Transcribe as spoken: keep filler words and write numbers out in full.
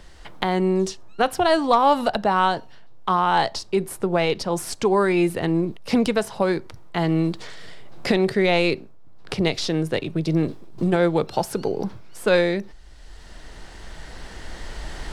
And that's what I love about art. It's the way it tells stories and can give us hope and can create connections that we didn't know were possible. So